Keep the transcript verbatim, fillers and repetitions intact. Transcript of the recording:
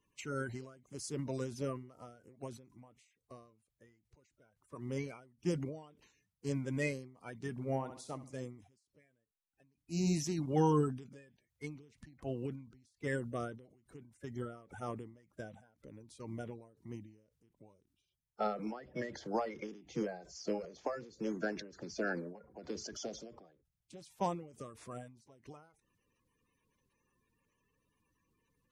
Sure, he liked the symbolism. Uh, it wasn't much of a pushback from me. I did want, in the name, I did want something Hispanic, an easy word that English people wouldn't be scared by, but we couldn't figure out how to make that happen, and so Meadowlark Media it was. Uh, Mike makes right eighty-two asks, so as far as this new venture is concerned, what, what does success look like? Just fun with our friends, like laugh.